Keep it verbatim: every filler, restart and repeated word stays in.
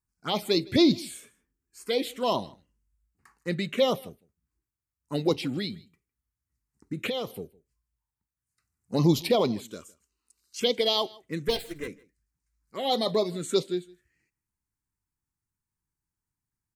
I say peace, stay strong, and be careful on what you read. Be careful on who's telling you stuff. Check it out, investigate. All right, my brothers and sisters.